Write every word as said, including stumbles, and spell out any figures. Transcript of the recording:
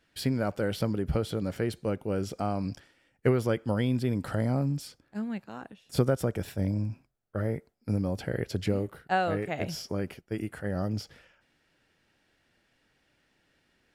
seen it out there. Somebody posted on their Facebook was, um, it was like Marines eating crayons. Oh my gosh. So that's like a thing, right? In the military, it's a joke. Oh, right? Okay. It's like they eat crayons.